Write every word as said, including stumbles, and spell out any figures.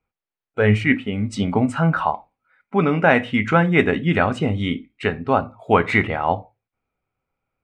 本视频仅供参考，不能代替专业的医疗建议、诊断或治疗。